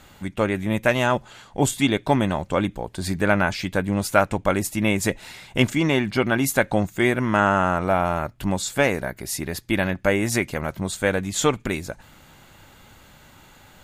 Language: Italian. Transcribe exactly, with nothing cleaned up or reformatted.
Vittoria di Netanyahu, ostile come noto all'ipotesi della nascita di uno Stato palestinese. E infine il giornalista conferma l'atmosfera che si respira nel paese, che è un'atmosfera di sorpresa